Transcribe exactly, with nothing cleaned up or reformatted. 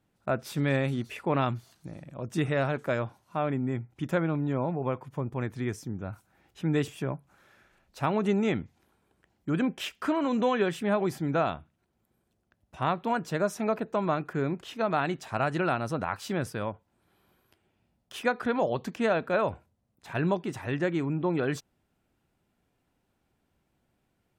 아침에 이 피곤함, 네, 어찌 해야 할까요? 하은이님, 비타민 음료 모바일 쿠폰 보내드리겠습니다. 힘내십시오. 장우진님, 요즘 키 크는 운동을 열심히 하고 있습니다. 방학 동안 제가 생각했던 만큼 키가 많이 자라지를 않아서 낙심했어요. 키가 크려면 어떻게 해야 할까요? 잘 먹기, 잘 자기, 운동 열심히